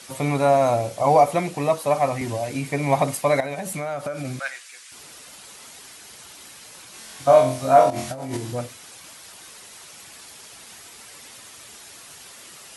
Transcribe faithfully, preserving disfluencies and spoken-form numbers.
الفيلم ده هو افلامه كلها بصراحه رهيبه، اي فيلم واحد اتفرج عليه بحس ان انا فاهم منبهر كده. اه قوي قوي والله.